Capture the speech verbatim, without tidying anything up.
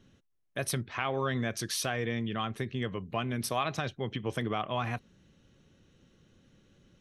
That's empowering. That's exciting. You know, I'm thinking of abundance. A lot of times when people think about, oh, I have